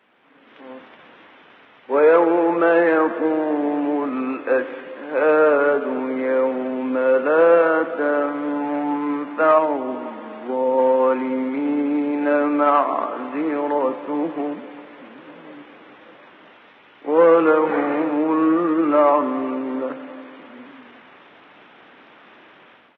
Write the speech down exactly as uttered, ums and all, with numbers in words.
ويوم يقوم الأشهاد يوم لا تنفع الظالمين معذرتهم ولهم اللعنة